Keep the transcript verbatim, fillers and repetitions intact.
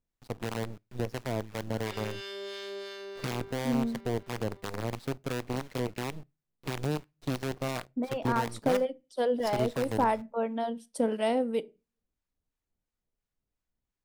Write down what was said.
Supplement जैसे fat burner हो गए, इनको सपोर्ट नहीं करते और सिर्फ प्रोटीन क्रिएटिन इन्हीं चीज़ों का नहीं, सप्लीमेंट का आजकल एक चल रहा है, कोई सोल्यूशन मिल। फैट बर्नर चल रहा है,